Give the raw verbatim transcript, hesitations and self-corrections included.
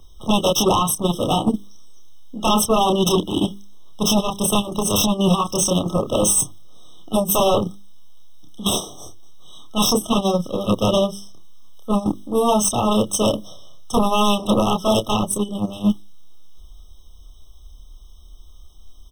Can I get you to ask me for them? That's where I need you to be. But you have to stay in position and you have to stay in purpose. And so, that's just kind of a little bit of from where I started to, to where I am, to where I feel like God's leading me.